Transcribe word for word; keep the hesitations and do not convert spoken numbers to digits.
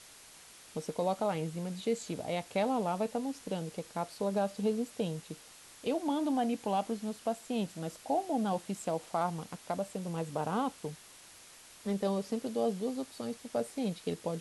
Você coloca lá, enzima digestiva. Aí aquela lá vai estar mostrando que é cápsula gastroresistente. Eu mando manipular para os meus pacientes, mas como na Oficial Pharma acaba sendo mais barato, então eu sempre dou as duas opções para o paciente, que ele pode